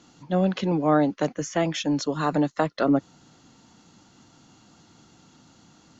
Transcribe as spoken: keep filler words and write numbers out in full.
No one can warrant that the sanctions will have an effect on the